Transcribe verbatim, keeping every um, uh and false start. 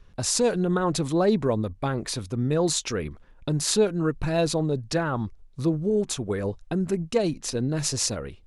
A certain amount of labour on the banks of the mill stream and certain repairs on the dam, the water wheel and the gate are necessary.